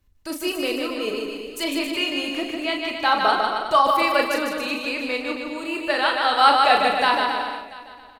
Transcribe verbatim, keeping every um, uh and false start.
ਤੁਸੀਂ ਮੈਨੂੰ ਮੇਰੇ ਚਹੇਤੇ ਲੇਖਕ ਦੀਆਂ ਕਿਤਾਬਾਂ ਤੋਹਫ਼ੇ ਵਜੋਂ ਦੇ ਕੇ ਮੈਨੂੰ ਪੂਰੀ ਤਰ੍ਹਾਂ ਅਵਾਕ ਕਰ ਦਿੱਤਾ ਹੈ।